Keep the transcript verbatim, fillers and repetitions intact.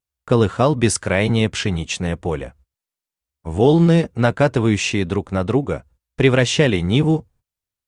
колыхал бескрайнее пшеничное поле. Волны, накатывающие друг на друга, превращали Ниву